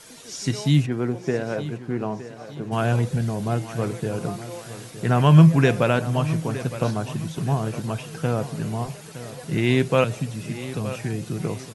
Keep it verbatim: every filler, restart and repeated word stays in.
Si, si, je veux le faire un peu plus lentement, à un rythme normal, tu vas le faire. Donc, généralement, même pour les balades, moi, je ne conseille pas marcher doucement, hein, je marche très rapidement. Et par la suite, je suis tout en sueur et tout. Donc,